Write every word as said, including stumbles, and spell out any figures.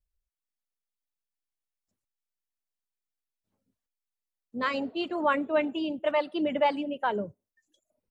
Ninety two one twenty interval की mid value निकालो।